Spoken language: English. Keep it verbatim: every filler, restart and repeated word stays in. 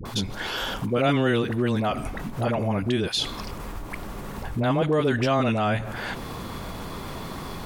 but I'm really, really not, I don't want to do this. Now, my brother John and I,